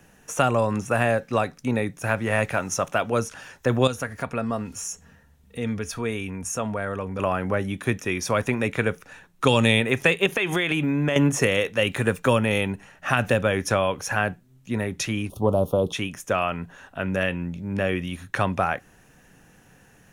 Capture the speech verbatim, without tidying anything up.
salons, the hair, like, you know, to have your hair cut and stuff. That was, there was like a couple of months in between somewhere along the line where you could do. So I think they could have gone in, if they if they really meant it, they could have gone in, had their Botox, had, you know, teeth, whatever, cheeks done, and then know that you could come back.